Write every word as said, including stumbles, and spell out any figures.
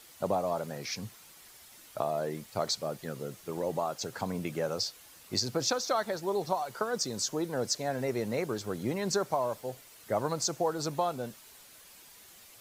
about automation. Uh, he talks about, you know, the, the robots are coming to get us. He says, but such talk has little ta- currency in Sweden or its Scandinavian neighbors, where unions are powerful, government support is abundant,